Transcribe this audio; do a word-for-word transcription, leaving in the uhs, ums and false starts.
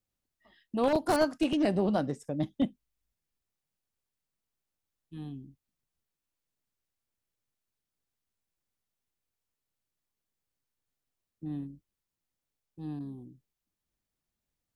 脳科学的にはどうなんですかね。うん。うん。うん。